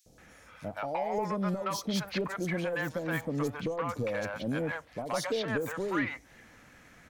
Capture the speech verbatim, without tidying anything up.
Now, all of the notes and scriptures and everything from this broadcast, and this, like I said, they're free.